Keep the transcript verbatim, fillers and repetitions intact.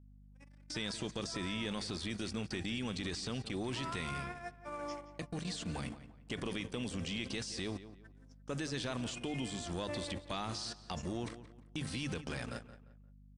Sem a sua parceria, nossas vidas não teriam a direção que hoje têm. É por isso, mãe, que aproveitamos o dia que é seu, para desejarmos todos os votos de paz, amor e vida plena.